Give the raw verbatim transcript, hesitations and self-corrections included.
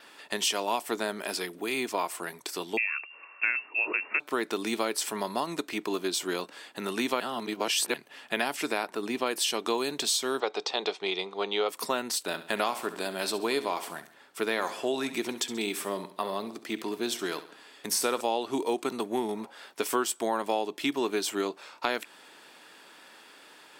and shall offer them as a wave offering to the Lord. Separate the Levites from among the people of Israel, and the Levites, and after that the Levites shall go in to serve at the tent of meeting when you have cleansed them and offered them as a wave offering, for they are wholly given to me from among the people of Israel. Instead of all who open the womb, the firstborn of all the people of Israel, I have